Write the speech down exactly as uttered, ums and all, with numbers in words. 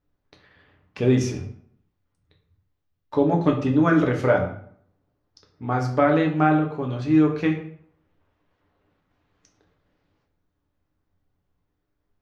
¿Qué dice? ¿Cómo continúa el refrán? Más vale malo conocido que...